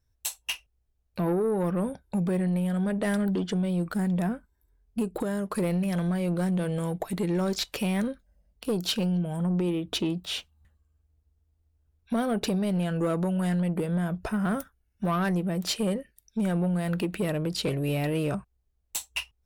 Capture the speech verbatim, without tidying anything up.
Awuro obedo nino ma dano ducu me Uganda gikwero kwede nino ma Uganda onongo kwede loc ken ki cing munu bedo i tic. Man otimme i nino dwe abongwen me dwe me apar mwaka alip acel mia abongwen ki pyera abicel wiye aryo.